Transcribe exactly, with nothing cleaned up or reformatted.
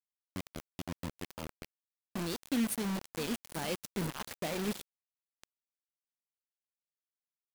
Mädchen sind weltweit benachteiligt.